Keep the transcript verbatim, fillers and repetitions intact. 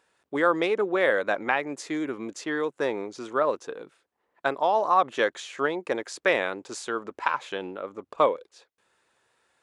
we are made aware that magnitude of material things is relative, and all objects shrink and expand to serve the passion of the poet.